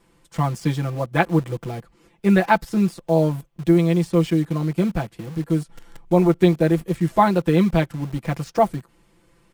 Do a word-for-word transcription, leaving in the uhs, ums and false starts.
transition and what that would look like in the absence of doing any socio-economic impact here, because one would think that if, if you find that the impact would be catastrophic,